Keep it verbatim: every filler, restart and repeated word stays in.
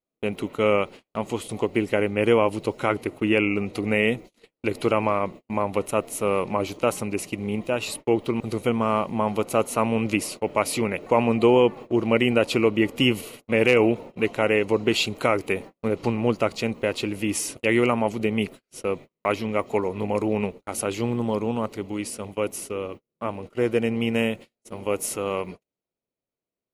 pentru că am fost un copil care mereu a avut o carte cu el în turnee. Lectura m-a, m-a învățat să m-a ajutat să-mi deschid mintea și sportul, într-un fel, m-a, m-a învățat să am un vis, o pasiune. Cu amândouă urmărind acel obiectiv mereu de care vorbesc și în carte, unde pun mult accent pe acel vis. Iar eu l-am avut de mic, să ajung acolo, numărul unu. Ca să ajung numărul unu a trebuit să învăț să am încredere în mine, să învăț să